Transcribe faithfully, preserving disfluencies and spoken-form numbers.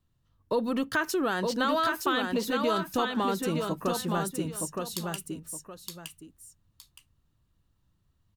Obudu Cattle Ranch na one fine place wey dey on top mountain for Cross River State. For Cross River State.